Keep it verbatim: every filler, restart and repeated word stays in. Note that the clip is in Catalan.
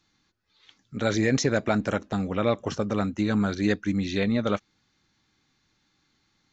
Residència de planta rectangular al costat de l'antiga masia primigènia de la família.